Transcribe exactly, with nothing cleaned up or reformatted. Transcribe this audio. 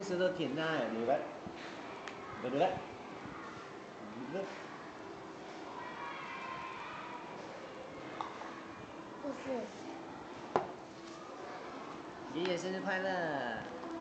Sẽ ra thiền na ở được đấy, được đấy, được.不是。爷爷生日快乐！